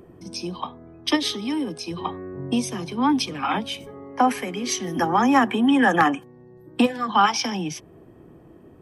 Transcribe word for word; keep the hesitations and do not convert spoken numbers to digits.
计划。这时又有饥荒，以撒就往基拉而去，到非利士的王亚比米勒那里。耶和华向以撒